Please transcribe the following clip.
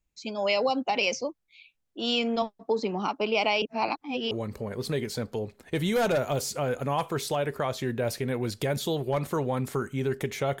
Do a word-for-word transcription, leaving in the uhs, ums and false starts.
si no voy a aguantar eso. Y nos pusimos a pelear ahí. At one point, let's make it simple. If you had a, a, a an offer slide across your desk and it was Guentzel one for one for either Tkachuk